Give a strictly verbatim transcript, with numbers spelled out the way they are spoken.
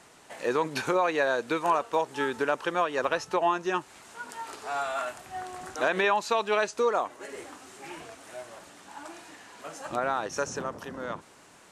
Et donc dehors, il y a, devant la porte du, de l'imprimeur, il y a le restaurant indien. Euh, ouais, mais on sort du resto là. Voilà, et ça c'est l'imprimeur.